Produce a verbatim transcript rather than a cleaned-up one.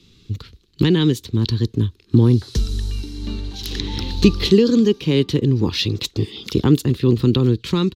Mein Name ist Martha Rittner. Moin. Die klirrende Kälte in Washington. Die Amtseinführung von Donald Trump